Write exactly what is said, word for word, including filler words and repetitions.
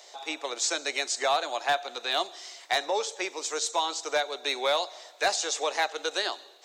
People have sinned against God and what happened to them. And most people's response to that would be, well, that's just what happened to them.